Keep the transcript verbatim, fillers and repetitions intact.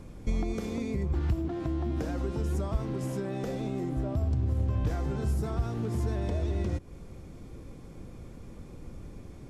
There is a song we sing. There is a song we sing.